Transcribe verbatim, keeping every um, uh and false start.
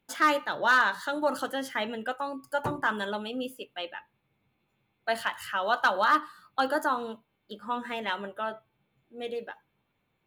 ใช่แต่ว่าข้างบนเขาจะใช้มันก็ต้องก็ต้องตามนั้นเราไม่มีสิทธิ์ไปแบบไปขัดเขาว่าแต่ว่าออยก็จองอีกห้องให้แล้วมันก็ไม่ได้แบบ